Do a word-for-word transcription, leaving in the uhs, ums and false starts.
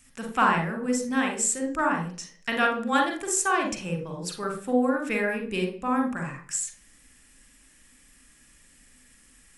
The fire was nice and bright, and on one of the side tables were four very big barmbracks.